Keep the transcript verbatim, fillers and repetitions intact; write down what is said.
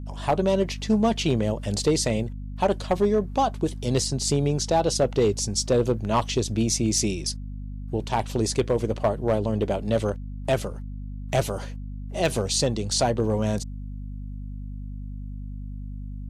how to manage too much email and stay sane, how to cover your butt with innocent-seeming status updates instead of obnoxious B C Cs. We'll tactfully skip over the part where I learned about never, ever, ever, ever sending cyber romance